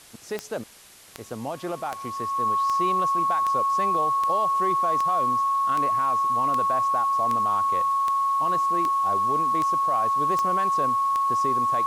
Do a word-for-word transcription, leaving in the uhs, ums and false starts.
system. It's a modular battery system which seamlessly backs up single or three-phase homes, and it has one of the best apps on the market. Honestly, I wouldn't be surprised with this momentum to see them take